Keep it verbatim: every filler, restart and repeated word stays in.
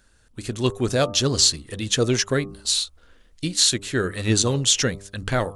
We could look without jealousy at each other's greatness, each secure in his own strength and power.